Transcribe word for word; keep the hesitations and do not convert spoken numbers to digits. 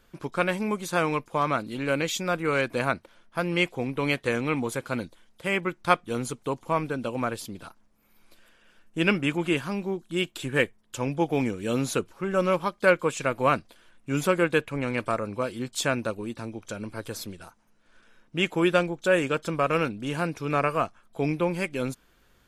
북한의 핵무기 사용을 포함한 일련의 시나리오에 대한 한미 공동의 대응을 모색하는 테이블탑 연습도 포함된다고 말했습니다. 이는 미국이 한국이 기획, 정보 공유, 연습, 훈련을 확대할 것이라고 한 윤석열 대통령의 발언과 일치한다고 이 당국자는 밝혔습니다. 미 고위 당국자의 이 같은 발언은 미 한 두 나라가 공동 핵 연습